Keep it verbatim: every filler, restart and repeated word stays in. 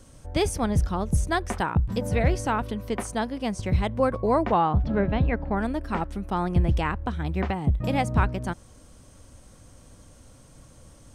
This one is called Snug Stop. It's very soft and fits snug against your headboard or wall to prevent your corn on the cob from falling in the gap behind your bed. It has pockets on